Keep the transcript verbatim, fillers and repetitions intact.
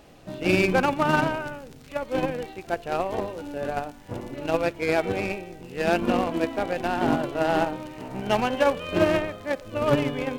Siga nomás, y a ver si cacha otra. No ve que a mí ya no me cabe nada. No manja usted que estoy bien